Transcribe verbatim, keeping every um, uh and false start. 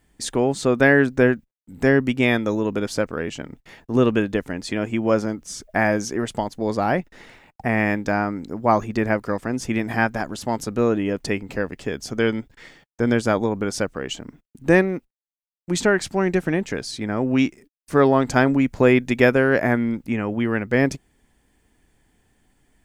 school. So there's there there began the little bit of separation, a little bit of difference. You know, he wasn't as irresponsible as I. And um, while he did have girlfriends, he didn't have that responsibility of taking care of a kid. So then, then there's that little bit of separation. Then we started exploring different interests. You know, we for a long time we played together, and you know we were in a band together.